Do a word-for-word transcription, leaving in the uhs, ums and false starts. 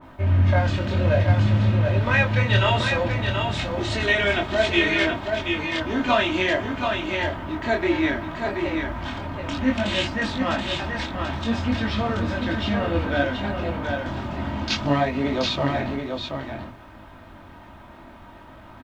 Faster to the left. Faster to the left. In my opinion, also, my opinion also, we'll see later in a preview here. Preview here. You're going here. You're going here. You could be here. You could be here. Different is this much. This much. Just keep your shoulders and your chin a little better. Chin a little better. All right, here we go. Sorry, guy. Here we go. Sorry, guy.